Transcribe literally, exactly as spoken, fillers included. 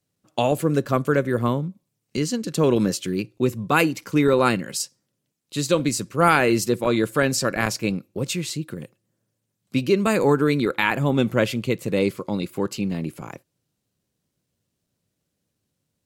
all from the comfort of your home, isn't a total mystery with Byte clear aligners. Just don't be surprised if all your friends start asking, what's your secret? Begin by ordering your at-home impression kit today for only fourteen ninety-five dollars.